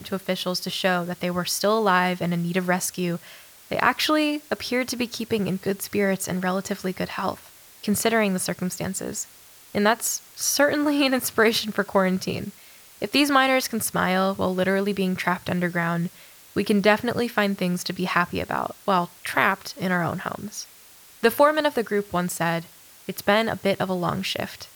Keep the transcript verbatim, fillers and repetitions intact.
to officials to show that they were still alive and in need of rescue, they actually appeared to be keeping in good spirits and relatively good health, considering the circumstances. And that's certainly an inspiration for quarantine. If these miners can smile while literally being trapped underground, we can definitely find things to be happy about while trapped in our own homes. The foreman of the group once said, "It's been a bit of a long shift,